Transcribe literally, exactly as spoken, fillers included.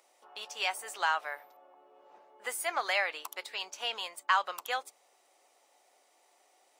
BTS's Lauver. The similarity between Taemin's album Guilty